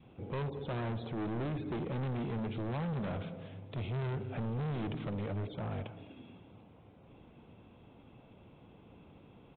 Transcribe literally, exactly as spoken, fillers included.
both sides to release the enemy image long enough to hear a need from the other side.